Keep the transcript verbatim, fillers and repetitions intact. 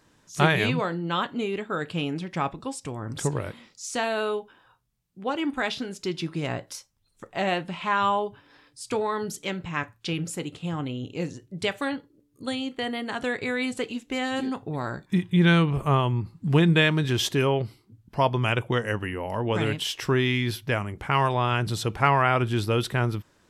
So I you am. are not new to hurricanes or tropical storms. Correct. So what impressions did you get of how storms impact James City County? Is differently than in other areas that you've been, or? You know, um, wind damage is still problematic wherever you are, whether right. it's trees, downing power lines. And so power outages, those kinds of